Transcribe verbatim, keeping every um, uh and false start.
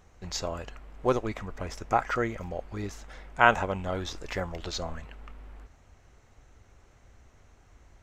inside, whether we can replace the battery and what with, and have a nose at the general design.